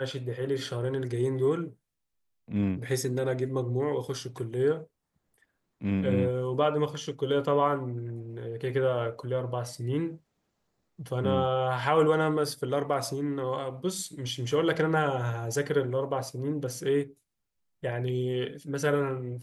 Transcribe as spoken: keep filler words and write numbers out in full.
اشد حيلي الشهرين الجايين دول، امم. بحيث ان انا اجيب مجموع واخش الكليه. امم. أه وبعد ما اخش الكليه طبعا، كده كده الكليه اربع سنين. فانا امم. هحاول وانا بس في الاربع سنين. بص، مش مش هقول لك ان انا هذاكر الاربع سنين، بس ايه يعني، مثلا